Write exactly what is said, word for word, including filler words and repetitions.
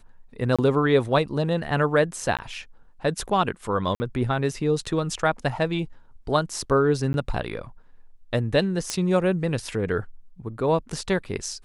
in a livery of white linen and a red sash, had squatted for a moment behind his heels to unstrap the heavy, blunt spurs in the patio, and then the Señor Administrator would go up the staircase